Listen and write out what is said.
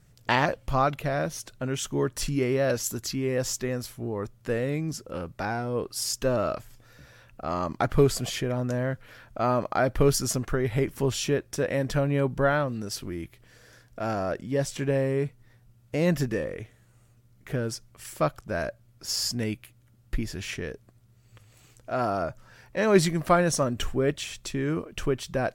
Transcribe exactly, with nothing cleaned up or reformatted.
At podcast underscore T A S. The T A S stands for Things About Stuff. Um, I post some shit on there. Um, I posted some pretty hateful shit to Antonio Brown this week. Uh, yesterday and today. Because fuck that snake piece of shit. Uh, anyways, you can find us on Twitch too. Twitch dot